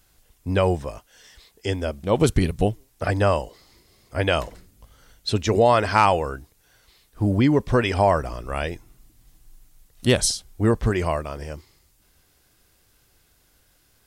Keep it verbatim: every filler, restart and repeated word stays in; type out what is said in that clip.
Nova. In the Nova's beatable. I know. I know. So Juwan Howard, who we were pretty hard on, right? Yes. We were pretty hard on him.